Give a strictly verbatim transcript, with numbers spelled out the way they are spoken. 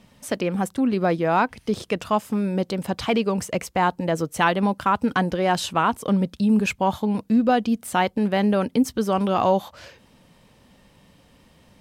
Außerdem hast du, lieber Jörg, dich getroffen mit dem Verteidigungsexperten der Sozialdemokraten Andreas Schwarz und mit ihm gesprochen über die Zeitenwende und insbesondere auch